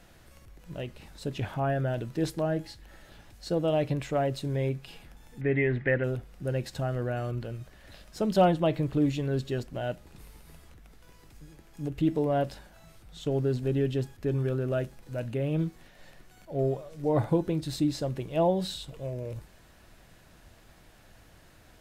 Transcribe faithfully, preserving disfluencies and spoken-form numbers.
like such a high amount of dislikes, so that I can try to make videos better the next time around. And sometimes my conclusion is just that the people that saw this video just didn't really like that game, or were hoping to see something else, or